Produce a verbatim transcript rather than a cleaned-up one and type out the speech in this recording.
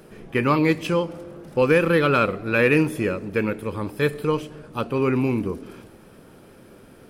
que nos han hecho poder regalar la herencia de nuestros ancestros a todo el mundo.